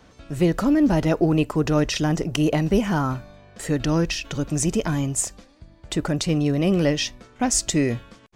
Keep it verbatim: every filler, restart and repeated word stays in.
Willkommen bei der Onico Deutschland GmbH. Für Deutsch drücken Sie die eins. To continue in English, press two.